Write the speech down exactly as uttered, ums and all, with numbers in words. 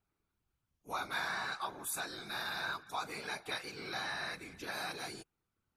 وما أرسلنا قبلك إلا رجالا